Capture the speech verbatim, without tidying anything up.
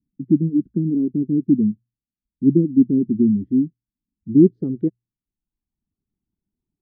कितें उदकान रावता काय कितें उदक दिताय तुगे म्हशी दूद सामकें